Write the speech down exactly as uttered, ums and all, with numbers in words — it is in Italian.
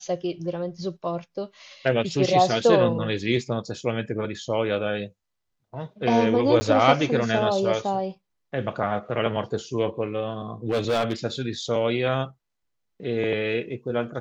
che veramente sopporto. Eh, ma il Tutto il sushi salsa non, non resto, esistono, c'è solamente quella di soia, dai. No? eh, E ma neanche la wasabi, salsa che di non è una soia, salsa. sai? Eh, ma ca- però la morte sua, col wasabi, salsa di soia e, e quell'altra